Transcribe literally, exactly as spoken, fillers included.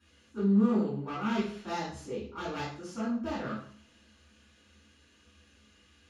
The moon, what I fancy. I like the sun better.